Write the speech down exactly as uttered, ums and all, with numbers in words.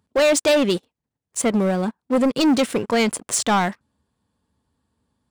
"Where's Davy?" said Marilla, with an indifferent glance at the star.